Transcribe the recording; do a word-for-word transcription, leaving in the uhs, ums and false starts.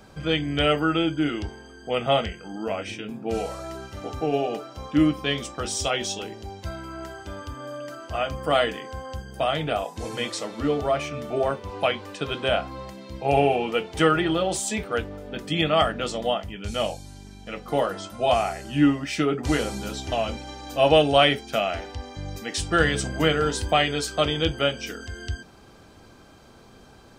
thing never to do when hunting Russian boar. Oh, do things precisely. On Friday, find out what makes a real Russian boar fight to the death. Oh, the dirty little secret the D N R doesn't want you to know. And of course, why you should win this hunt of a lifetime and experience winter's finest hunting adventure.